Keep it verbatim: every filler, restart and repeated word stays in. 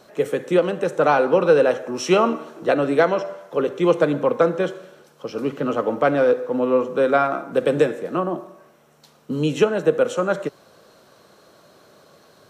que efectivamente estará al borde de la exclusión, ya no digamos colectivos tan importantes, José Luis que nos acompaña de, como los de la dependencia, no, no, millones de personas que